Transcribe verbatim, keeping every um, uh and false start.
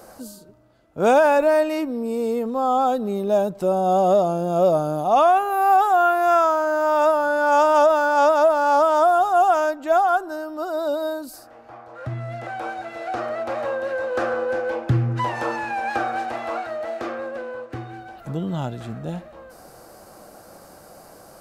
verelim iman ile ta canımız. Bunun haricinde